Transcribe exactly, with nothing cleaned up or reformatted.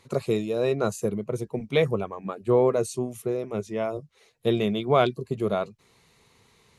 tragedia de nacer me parece complejo. La mamá llora, sufre demasiado, el nene igual, porque llorar